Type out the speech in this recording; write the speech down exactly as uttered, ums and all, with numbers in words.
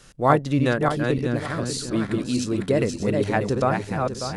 Why did he not keep it in the house so you could easily get it when he had to buy the house?